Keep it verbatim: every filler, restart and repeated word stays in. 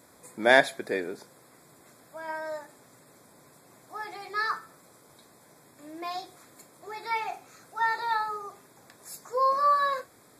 Mashed potatoes. Well, would it not make, would it, would it score